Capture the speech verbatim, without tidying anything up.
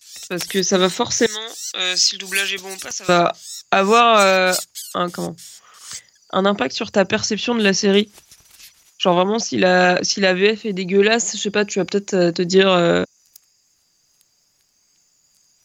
Parce que ça va forcément, euh, si le doublage est bon ou pas, ça va avoir euh, un, comment, un impact sur ta perception de la série. Genre vraiment, si la, si la V F est dégueulasse, je sais pas, tu vas peut-être te dire... Euh,